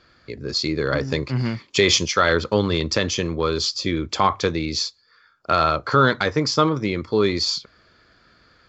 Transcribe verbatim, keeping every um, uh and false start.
of this either. I think mm-hmm. Jason Schreier's only intention was to talk to these uh, current, I think some of the employees